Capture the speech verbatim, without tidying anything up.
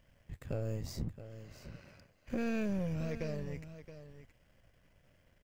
Because, because, I got it.